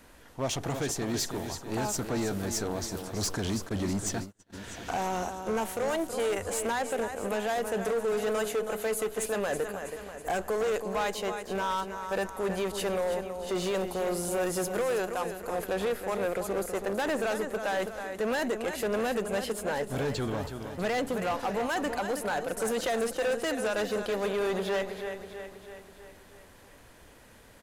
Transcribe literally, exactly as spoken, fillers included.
Ваша професія військова. Як це поєднується у вас? Розкажіть, поділіться. На фронті снайпер вважається другою жіночою професією після медика. Коли бачать на передку дівчину чи жінку з, зі зброєю, там в камуфляжі, в формі, в розгрузці і так далі, зразу питають, ти медик? Якщо не медик, значить снайпер. Варіантів два. Варіантів два. Або медик, або снайпер. Це, звичайно, стереотип. Зараз жінки воюють вже